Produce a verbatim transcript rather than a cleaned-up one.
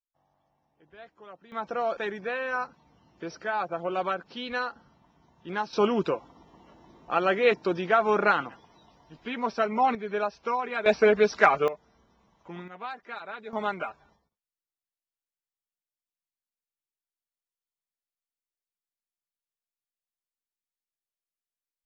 Ed ecco la prima trota iridea pescata con la barchina in assoluto al laghetto di Gavorrano. Il primo salmonide della storia ad essere pescato con una barca radiocomandata.